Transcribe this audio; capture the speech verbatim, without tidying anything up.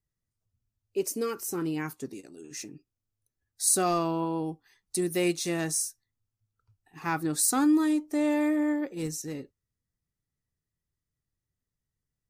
it's not Sunny after the illusion. So do they just have no sunlight there? Is it